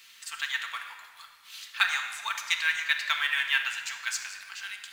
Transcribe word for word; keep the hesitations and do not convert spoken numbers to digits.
Sotaji yatakuwa ni makubwa. Hali ya mvua tukitarajia katika maeneo ya nyanda za juu kaskazini mashariki.